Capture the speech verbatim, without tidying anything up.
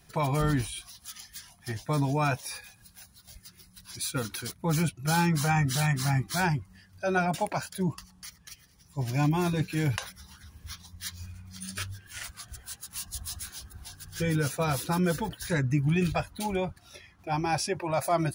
poreuse et pas droite. C'est ça le truc. Pas juste bang, bang, bang, bang, bang. Ça n'aura pas partout. Il faut vraiment là, que tu sais le faire. Tu n'en mets pas pour que ça dégouline partout. Tu en mets assez pour la faire, mais